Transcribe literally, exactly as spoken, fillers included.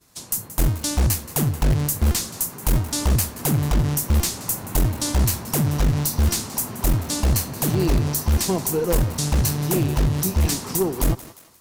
Yeah, pump it up. Yeah, beating crew.